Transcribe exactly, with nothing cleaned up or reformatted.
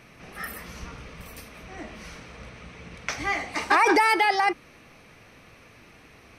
दादा लग